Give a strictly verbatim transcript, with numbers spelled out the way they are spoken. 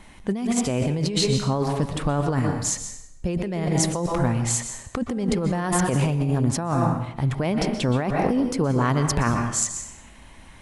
The next day the magician called for the twelve lamps, paid the man his full price, put them into a basket hanging on his arm, and went directly to Aladdin's palace.